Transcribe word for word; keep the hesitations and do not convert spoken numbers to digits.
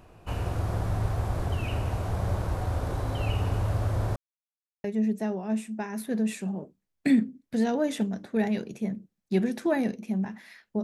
就是在我二十八岁的时候，不知道为什么突然有一天，也不是突然有一天吧，我